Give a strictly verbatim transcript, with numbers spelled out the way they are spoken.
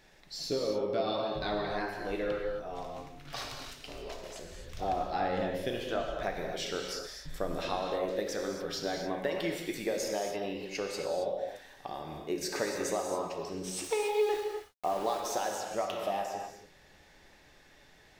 So about an hour and a half later, um, uh, I had finished up packing up the shirts from the holiday. Thanks everyone for snagging them up. Thank you if you guys snagged any shirts at all. Um, it's crazy. This last launch was insane. A lot of sizes dropping fast.